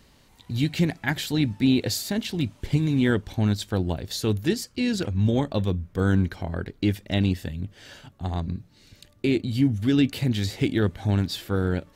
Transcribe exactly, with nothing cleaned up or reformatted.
you can actually be essentially pinging your opponents for life. So this is more of a burn card, if anything. Um, it, you really can just hit your opponents for